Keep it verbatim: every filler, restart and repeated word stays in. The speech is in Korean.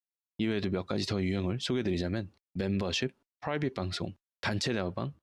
이외에도 몇 가지 더 유형을 소개해드리자면 멤버십, 프라이빗 방송, 단체 대화방,